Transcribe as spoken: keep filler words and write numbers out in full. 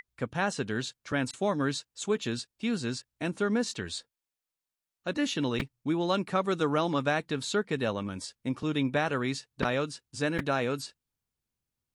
capacitors, transformers, switches, fuses, and thermistors. Additionally, we will uncover the realm of active circuit elements, including batteries, diodes, Zener diodes,